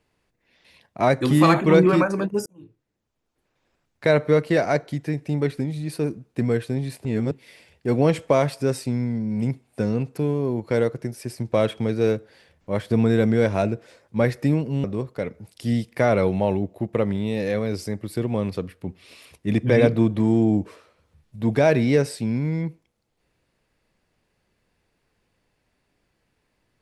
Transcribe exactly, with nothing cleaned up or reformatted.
Eu ouvi Aqui, falar que por no Rio é aqui, mais ou menos assim. cara, pior que aqui tem, tem bastante disso, tem bastante de cinema. Em algumas partes, assim, nem tanto. O carioca tenta ser simpático, mas é, eu acho de uma maneira meio errada. Mas tem um, um ator, cara, que, cara, o maluco, pra mim, é, é um exemplo de ser humano, sabe? Tipo, ele pega Uhum. do, do, do gari, assim.